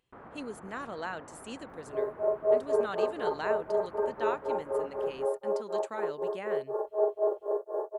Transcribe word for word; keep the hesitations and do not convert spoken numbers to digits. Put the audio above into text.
He was not allowed to see the prisoner, and was not even allowed to look at the documents in the case until the trial began.